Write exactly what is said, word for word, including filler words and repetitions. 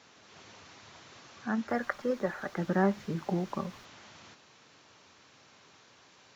антарктида фотографии гугл